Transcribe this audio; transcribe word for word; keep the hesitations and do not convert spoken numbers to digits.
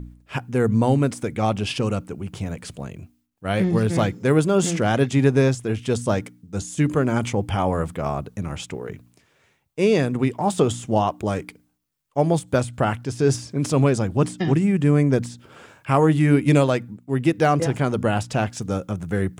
there are moments that God just showed up that we can't explain, right? Mm-hmm. Where it's like, there was no mm-hmm. strategy to this. There's just like the supernatural power of God in our story. And we also swap like almost best practices in some ways. Like, what's what are you doing that's, how are you, you know, like we get down yeah. to kind of the brass tacks of the of the very